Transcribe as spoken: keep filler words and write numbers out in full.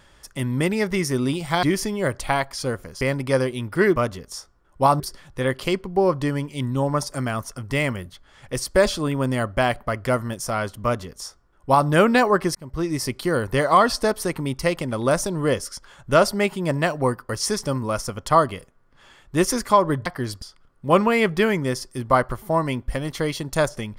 And many of these elite have reducing your attack surface, band together in group budgets, while that are capable of doing enormous amounts of damage, especially when they are backed by government-sized budgets. While no network is completely secure, there are steps that can be taken to lessen risks, thus making a network or system less of a target. This is called reducers. One way of doing this is by performing penetration testing